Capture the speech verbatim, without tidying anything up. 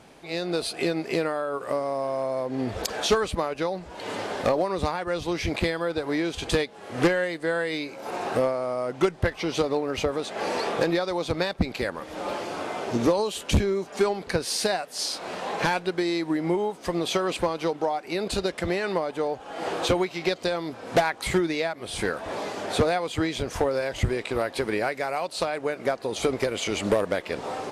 In this, in in our um, service module, uh, one was a high-resolution camera that we used to take very, very uh, good pictures of the lunar surface, and the other was a mapping camera. Those two film cassettes had to be removed from the service module, brought into the command module, so we could get them back through the atmosphere. So that was the reason for the extravehicular activity. I got outside, went and got those film canisters and brought it back in.